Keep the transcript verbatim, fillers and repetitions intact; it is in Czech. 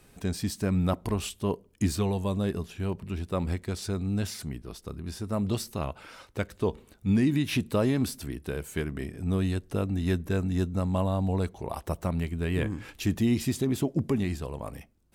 ten systém naprosto izolovaný od všeho, protože tam hacker se nesmí dostat. Kdyby se tam dostal, tak to největší tajemství té firmy, no je tam jeden, jedna malá molekula a ta tam někde je. Hmm. Čili ty jejich systémy jsou úplně izolované.